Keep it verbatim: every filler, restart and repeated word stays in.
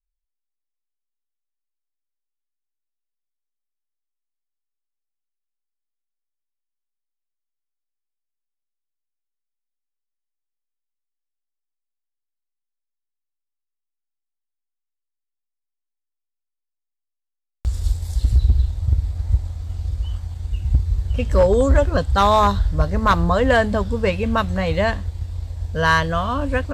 Cái củ rất là to và cái mầm mới lên thôi quý vị. Cái mầm này đó là nó rất